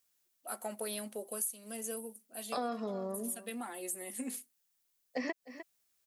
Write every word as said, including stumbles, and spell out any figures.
acompanhei um pouco assim, mas eu, a gente uhum. precisa saber mais, né?